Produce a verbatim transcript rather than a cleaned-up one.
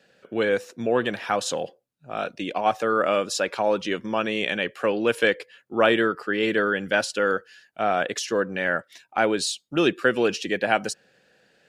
with Morgan Housel, uh, the author of Psychology of Money and a prolific writer, creator, investor uh, extraordinaire. I was really privileged to get to have this